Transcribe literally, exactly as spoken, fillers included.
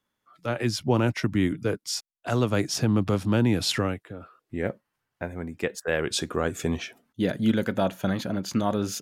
That is one attribute that elevates him above many a striker. Yep. And when he gets there, it's a great finish. Yeah, you look at that finish and it's not as